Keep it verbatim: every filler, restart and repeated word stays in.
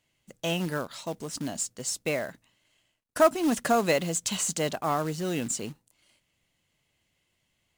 anger, hopelessness, despair. Coping with COVID has tested our resiliency.